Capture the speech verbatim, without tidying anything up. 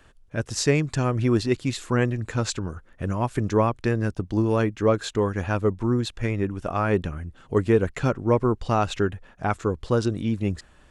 At the same time, he was Icky's friend and customer, and often dropped in at the Blue Light drugstore to have a bruise painted with iodine or get a cut rubber plastered after a pleasant evening.